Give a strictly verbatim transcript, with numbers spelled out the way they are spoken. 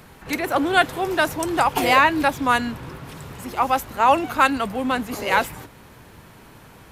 Geht jetzt auch nur darum, dass Hunde auch lernen, dass man sich auch was trauen kann, obwohl man sich erst